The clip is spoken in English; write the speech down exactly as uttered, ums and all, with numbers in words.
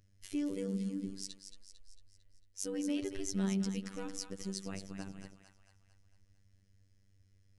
feel ill-used. So he made up his mind to be cross with his wife about it.